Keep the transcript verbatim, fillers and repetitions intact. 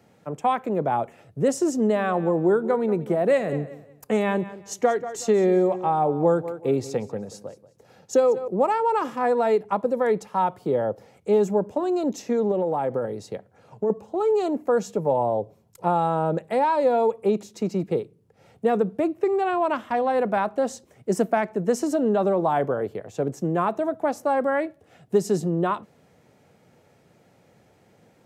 I'm talking about. This is now where we're going to get in and start to uh, work asynchronously. So what I want to highlight up at the very top here is we're pulling in two little libraries here. We're pulling in, first of all, um, A I O H T T P. Now, the big thing that I want to highlight about this is the fact that this is another library here. So it's not the request library. This is not